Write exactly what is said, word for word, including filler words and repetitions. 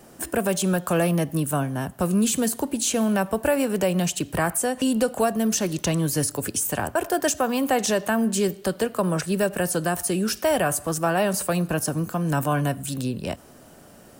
Wprowadzimy kolejne dni wolne. Powinniśmy skupić się na poprawie wydajności pracy i dokładnym przeliczeniu zysków i strat. Warto też pamiętać, że tam, gdzie to tylko możliwe, pracodawcy już teraz pozwalają swoim pracownikom na wolne w Wigilię.